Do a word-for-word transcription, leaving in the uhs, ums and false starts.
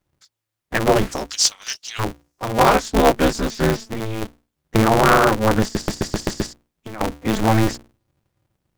and really focus on it. You know, a lot of small businesses, the the owner or the you know is running